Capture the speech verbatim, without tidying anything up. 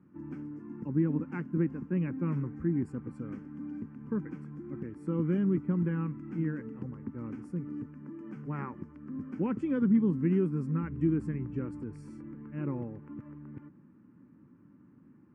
I'll be able to activate that thing I found in the previous episode. Perfect. Okay, so then we come down here, and oh my god, this thing, wow. Watching other people's videos does not do this any justice at all.